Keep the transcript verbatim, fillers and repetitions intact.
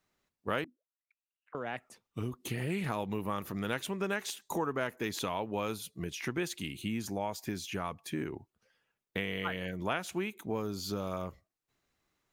right? Correct. Okay, I'll move on from the next one. The next quarterback they saw was Mitch Trubisky. He's lost his job too. And right. last week was uh,